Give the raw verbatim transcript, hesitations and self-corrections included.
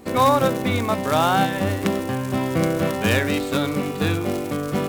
gonna be my bride very soon too.